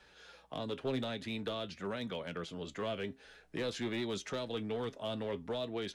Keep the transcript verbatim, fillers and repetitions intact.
On the twenty nineteen Dodge Durango Anderson was driving. The S U V was traveling north on North Broadway